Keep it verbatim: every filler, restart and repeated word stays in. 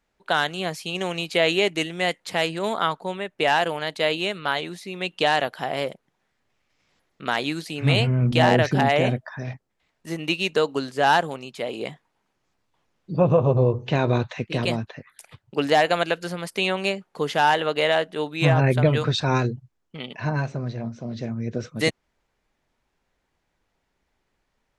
कहानी हसीन होनी चाहिए, दिल में अच्छाई हो, आंखों में प्यार होना चाहिए, मायूसी में क्या रखा है। मायूसी हम्म में हम्म, क्या मायूसी रखा में क्या है। रखा है। जिंदगी तो गुलजार होनी चाहिए। हो हो हो हो, क्या बात है, क्या ठीक है। बात है। गुलजार का मतलब तो समझते ही होंगे, खुशहाल वगैरह जो भी है, हाँ आप हाँ, एकदम समझो। खुशहाल। हम्म। हाँ हाँ, समझ रहा हूँ, समझ रहा हूँ, ये तो समझ